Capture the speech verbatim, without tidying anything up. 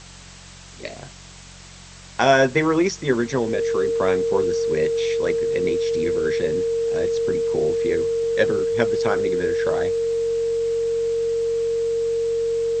Yeah. Uh, they released the original Metroid Prime for the Switch, like an H D version. Uh, it's pretty cool if you ever have the time to give it a try.